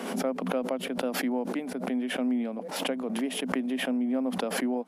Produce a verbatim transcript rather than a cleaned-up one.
Całe Podkarpacie trafiło pięćset pięćdziesiąt milionów, z czego dwieście pięćdziesiąt milionów trafiło